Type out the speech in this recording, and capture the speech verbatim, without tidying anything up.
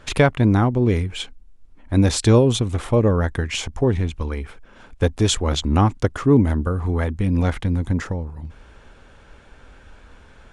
Captain now believes, and the stills of the photo records support his belief, that this was not the crew member who had been left in the control room.